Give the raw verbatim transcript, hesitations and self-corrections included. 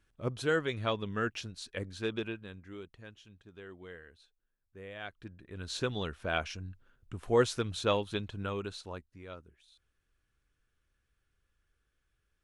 Observing how the merchants exhibited and drew attention to their wares, they acted in a similar fashion to force themselves into notice like the others.